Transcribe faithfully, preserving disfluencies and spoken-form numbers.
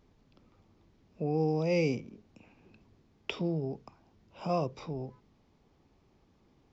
way to help